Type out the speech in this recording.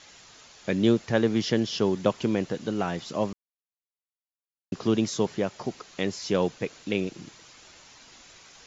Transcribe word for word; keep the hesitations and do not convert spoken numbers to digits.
A new television show documented the lives of including Sophia Cooke and Seow Peck Leng.